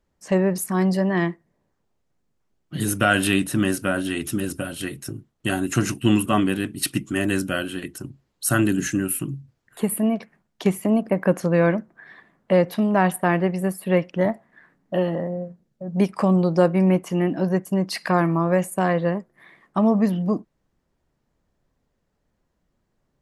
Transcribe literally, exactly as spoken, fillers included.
Sebebi sence ne? Ezberci eğitim, ezberci eğitim, ezberci eğitim. Yani çocukluğumuzdan beri hiç bitmeyen ezberci eğitim. Sen ne düşünüyorsun? Kesinlikle, kesinlikle katılıyorum. E, tüm derslerde bize sürekli e, bir konuda bir metinin özetini çıkarma vesaire. Ama biz bu